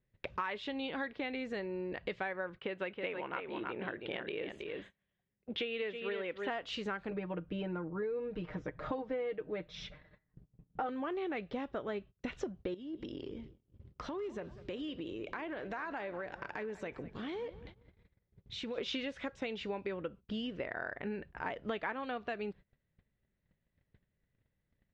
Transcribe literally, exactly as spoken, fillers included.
I shouldn't eat hard candies, and if I ever have kids, like, they like, will not they be will eating not hard eating candies. Hard candies. Jade is Jade really is upset. Re- She's not going to be able to be in the room because of COVID, which, on one hand, I get, but, like, that's a baby. Chloe's a baby. I don't, that I, re- I was like, what? She she just kept saying she won't be able to be there, and I, like, I don't know if that means